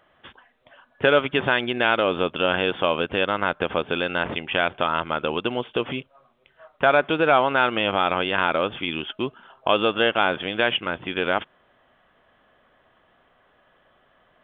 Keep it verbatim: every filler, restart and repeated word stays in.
ترافیک سنگین در آزادراه ثابت تهران حد فاصله نسیم شهر تا احمدآباد مصطفی. تردد روان در محورهای هراز، فیروزکوه، آزادراه قزوین، رشت، مسیر رفت